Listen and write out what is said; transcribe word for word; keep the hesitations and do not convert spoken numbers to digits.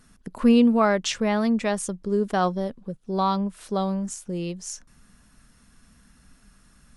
The queen wore a trailing dress of blue velvet with long flowing sleeves.